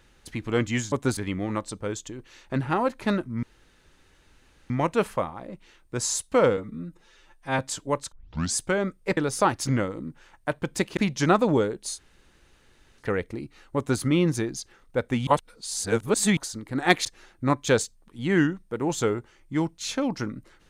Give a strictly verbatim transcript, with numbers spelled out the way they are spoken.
People don't use this anymore, not supposed to, and how it can modify the sperm at what's sperm epicytome at particular. In other words, correctly, what this means is that the cervix can actually not just you, but also your children